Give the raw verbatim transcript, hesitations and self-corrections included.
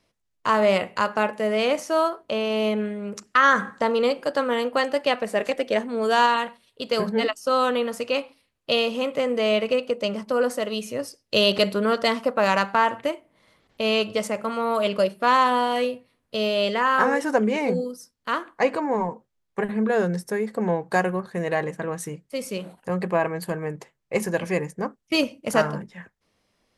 A ver, aparte de eso, em, ah, también hay que tomar en cuenta que a pesar que te quieras mudar y te guste Ujú. la zona y no sé qué, es entender que, que tengas todos los servicios, eh, que tú no lo tengas que pagar aparte, eh, ya sea como el wifi, el Ah, agua, eso la también. luz. Ah, Hay como, por ejemplo, donde estoy es como cargos generales, algo así. sí, sí, Tengo que pagar mensualmente. Eso te refieres, ¿no? sí, exacto. Ah, ya.